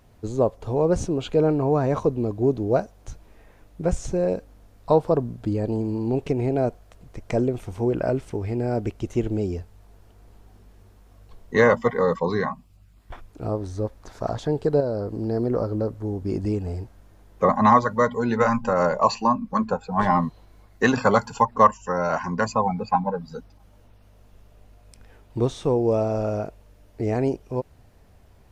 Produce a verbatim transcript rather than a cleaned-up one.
بالظبط. هو بس المشكلة ان هو هياخد مجهود ووقت، بس اوفر ب- يعني ممكن هنا تتكلم في فوق الألف، وهنا بالكتير مية. يا فرق فظيع. اه بالظبط، فعشان كده بنعمله اغلبه بايدينا يعني. طب انا عاوزك بقى تقول لي بقى، انت اصلا وانت في ثانويه عامه ايه اللي خلاك تفكر في هندسه وهندسه عماله بالذات؟ بص هو يعني